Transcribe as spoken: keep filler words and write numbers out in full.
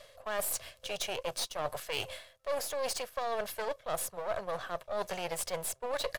quest due to its geography. Those stories to follow in full, plus more, and we'll have all the latest in sport